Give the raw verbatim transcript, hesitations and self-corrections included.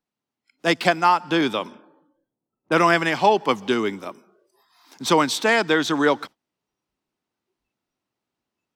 They cannot do them. They don't have any hope of doing them. And so instead, there's a real